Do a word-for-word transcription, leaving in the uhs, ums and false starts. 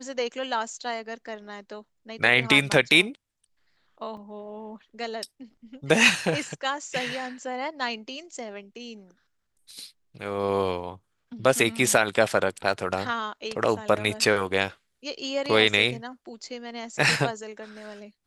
से देख लो, last try अगर करना है तो, नहीं तो फिर हार मान जाओ। Nineteen thirteen. ओहो, गलत। इसका सही आंसर है नाइनटीन सेवनटीन। ओ, बस एक ही साल का फर्क था थोड़ा। हाँ, एक थोड़ा साल ऊपर का नीचे बस। हो गया। ये ईयर ही कोई ऐसे थे नहीं। ना, पूछे मैंने ऐसे थे पजल करने वाले।